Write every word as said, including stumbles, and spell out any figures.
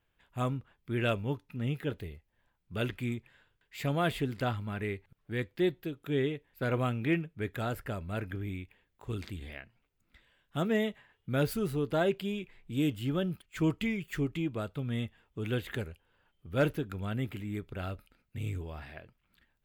हम पीड़ा मुक्त नहीं करते, बल्कि क्षमाशीलता हमारे व्यक्तित्व के सर्वांगीण विकास का मार्ग भी खोलती है। हमें महसूस होता है कि ये जीवन छोटी छोटी बातों में उलझकर व्यर्थ गंवाने के लिए प्राप्त नहीं हुआ है।